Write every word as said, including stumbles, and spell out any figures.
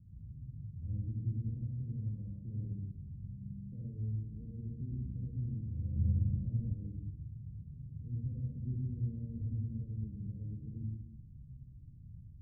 and this is impacting our, our floating. So what we're facing uh, right now is, instead of producing around one hundred megaliters, we're going to be producing